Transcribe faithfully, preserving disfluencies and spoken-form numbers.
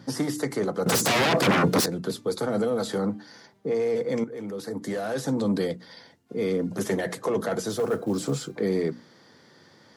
Insiste que la plata estaba, pero pues en el presupuesto general de la Nación, eh, en, en las entidades en donde eh, pues tenía que colocarse esos recursos, eh,